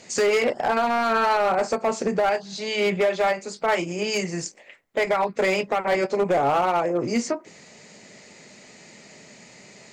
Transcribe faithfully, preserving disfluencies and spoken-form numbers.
ser a, essa facilidade de viajar entre os países, pegar um trem para ir em outro lugar. Eu, isso